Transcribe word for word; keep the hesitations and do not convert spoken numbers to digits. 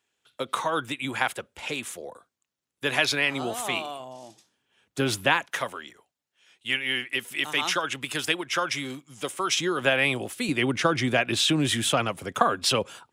a card that you have to pay for that has an annual oh. fee. Does that cover you? You, you if if uh-huh. they charge you, because they would charge you the first year of that annual fee, they would charge you that as soon as you sign up for the card. So